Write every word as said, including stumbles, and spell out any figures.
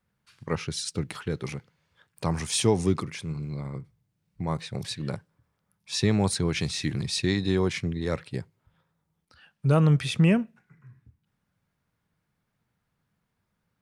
по прошествии стольких лет уже. Там же все выкручено на максимум всегда. Все эмоции очень сильные, все идеи очень яркие. В данном письме